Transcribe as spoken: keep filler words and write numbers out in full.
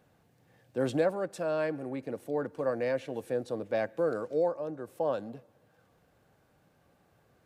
There's never a time when we can afford to put our national defense on the back burner or underfund